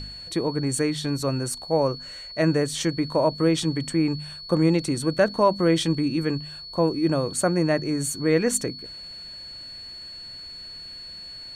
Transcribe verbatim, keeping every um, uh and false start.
to organizations on this call, and there should be cooperation between communities. Would that cooperation be even, co- you know, something that is realistic?